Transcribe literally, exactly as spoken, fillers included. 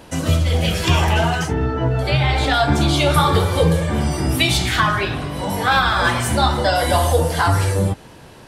Today I shall teach you how to cook fish curry. Ah, it's not the your home curry.